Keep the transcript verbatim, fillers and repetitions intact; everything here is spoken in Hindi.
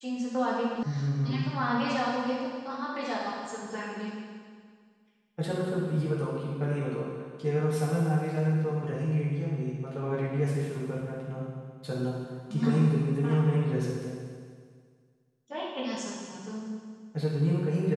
चीन से तो आगे थी। अगर तुम आगे जाओगे तो कहाँ पे जाना पसंद करोगे? अच्छा तो फिर ये बताओ कि पहले ये बताओ कि अगर उस समय में आगे जाना है तो हम रहेंगे इंडिया में ही, मतलब अगर इंडिया से शुरू करना है अपना चलना, कि कहीं दुनिया, दुनिया में कहीं भी रह सकते हैं? कहीं भी रह सकते हो तुम। अच्छा दुनिया में कहीं भी